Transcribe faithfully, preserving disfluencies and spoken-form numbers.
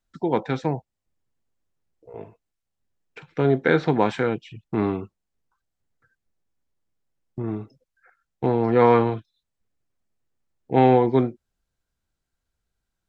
것 같아서 어, 적당히 빼서 마셔야지. 음, 음. 어, 야, 어, 이건